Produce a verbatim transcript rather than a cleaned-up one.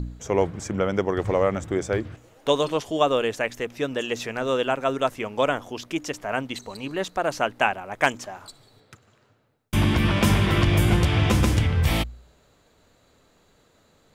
solo simplemente porque Fuenlabrada no estuviese ahí. Todos los jugadores, a excepción del lesionado de larga duración Goran Huskic, estarán disponibles para saltar a la cancha.